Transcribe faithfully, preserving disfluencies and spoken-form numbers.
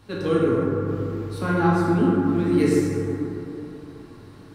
the third row. So I am asking you, yes.